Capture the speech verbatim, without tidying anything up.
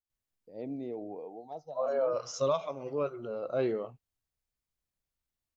فاهمني؟ و- ومثلا هو مثلا الصراحة موضوع ال- أيوه.